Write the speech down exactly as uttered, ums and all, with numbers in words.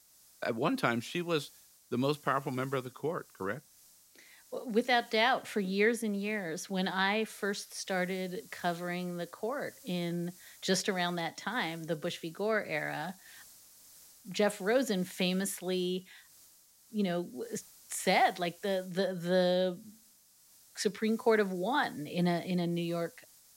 At one time, she was the most powerful member of the court, correct? Without doubt, for years and years, when I first started covering the court in just around that time, the Bush v. Gore era, Jeff Rosen famously, you know, said like the the the Supreme Court of one in a in a New York